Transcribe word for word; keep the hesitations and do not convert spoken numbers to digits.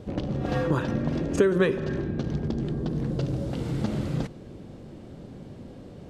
Come on, stay with me.